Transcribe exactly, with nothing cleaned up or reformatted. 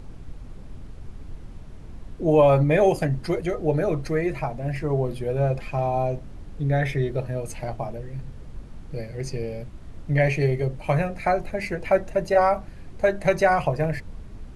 我没有很追，就是我没有追他，但是我觉得他应该是一个很有才华的人。对，而且应该是一个，好像他他是他他家他他家好像是。